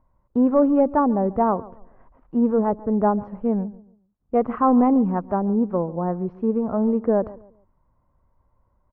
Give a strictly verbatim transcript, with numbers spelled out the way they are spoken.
Evil he had done, no doubt, as evil had been done to him. Yet how many have done evil while receiving only good?